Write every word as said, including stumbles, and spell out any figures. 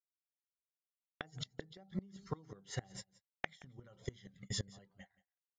As the Japanese proverb says, action without vision is a nightmare.